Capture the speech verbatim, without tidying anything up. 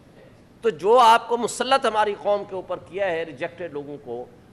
तो जो आपको मुसल्लत हमारी कौम के ऊपर किया है रिजेक्टेड लोगों को,